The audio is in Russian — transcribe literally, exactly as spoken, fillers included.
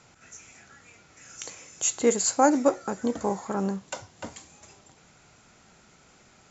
четыре свадьбы одни похороны